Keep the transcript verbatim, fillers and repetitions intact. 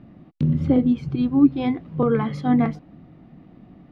Se distribuyen por las zonas